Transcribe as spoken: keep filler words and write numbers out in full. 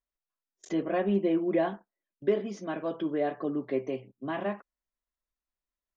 Zebrabide hura berriz margotu beharko lukete, marrak